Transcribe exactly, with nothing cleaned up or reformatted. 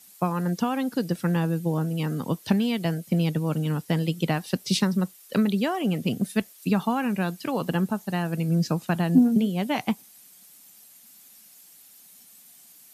barnen tar en kudde från övervåningen och tar ner den till nedervåningen och att den ligger där. För det känns som att ja, men det gör ingenting. För jag har en röd tråd och den passar även i min soffa där mm. nere.